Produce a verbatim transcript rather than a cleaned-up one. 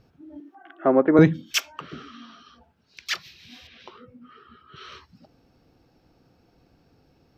ആ മതി മതി.